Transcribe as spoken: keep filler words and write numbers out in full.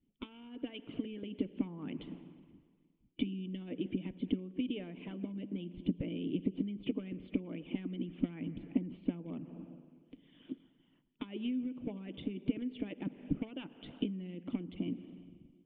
Are they clearly defined? Do you know if you have to do a video, how long it needs to be? If it's an Instagram story, how many frames, and so on? Are you required to demonstrate a product in the content?